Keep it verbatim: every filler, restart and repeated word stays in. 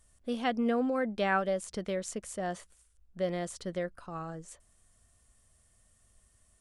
They had no more doubt as to their success than as to their cause.